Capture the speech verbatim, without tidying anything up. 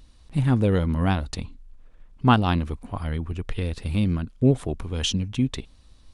They have their own morality. My line of inquiry would appear to him an awful perversion of duty.